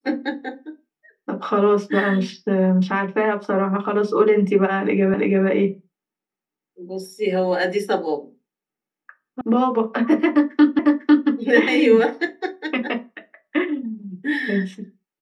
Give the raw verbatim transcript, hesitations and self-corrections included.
طب خلاص بقى، مش مش عارفاها بصراحة. خلاص قولي انتي بقى الإجابة، الإجابة ايه؟ بصي، هو اديس ابابا. بابا. ايوه. ماشي.